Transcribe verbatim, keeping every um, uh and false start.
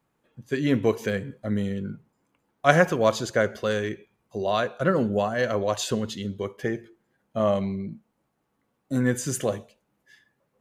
The Ian Book thing. I mean, I had to watch this guy play a lot. I don't know why I watched so much Ian Book tape. Um, and it's just like,